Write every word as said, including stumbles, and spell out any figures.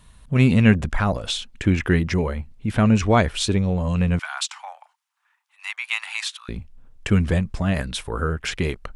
When he entered the palace, to his great joy, he found his wife sitting alone in a vast hall, and they began hastily to invent plans for her escape.